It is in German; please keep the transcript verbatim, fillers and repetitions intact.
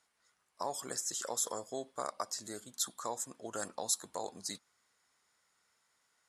Auch lässt sich aus Europa Artillerie zukaufen oder in ausgebauten Siedlungen.